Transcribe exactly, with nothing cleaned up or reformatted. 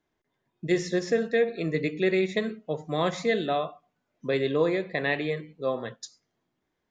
This resulted in the declaration of martial law by the lower Canadian government.